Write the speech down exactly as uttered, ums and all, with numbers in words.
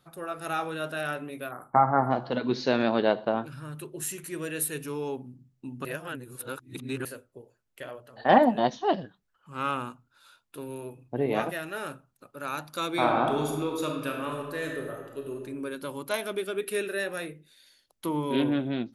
थोड़ा खराब हो जाता है आदमी का। हाँ हाँ हाँ, थोड़ा गुस्से में हो जाता हाँ, तो उसी की वजह से जो बयान है सबको, क्या बताऊं है। आपको। ऐसा है? हाँ, तो अरे हुआ यार। क्या ना, रात का भी अब दोस्त हाँ। लोग सब जमा होते हैं तो रात को दो तीन बजे तक होता है, कभी कभी खेल रहे हैं भाई। तो हम्म हम्म हम्म।